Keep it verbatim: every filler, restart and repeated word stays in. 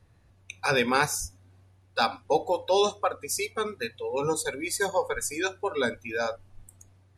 Además, tampoco todos participan de todos los servicios ofrecidos por la entidad.